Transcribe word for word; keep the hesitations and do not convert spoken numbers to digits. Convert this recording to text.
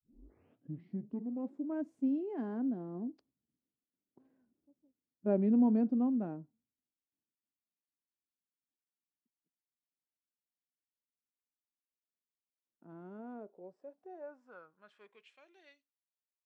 Sinto numa fumacinha, ah, não. Pra mim, no momento, não dá. Ah, com certeza. Mas foi o que eu te falei.